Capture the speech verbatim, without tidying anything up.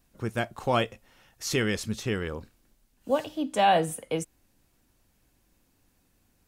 with that quite serious material? What he does is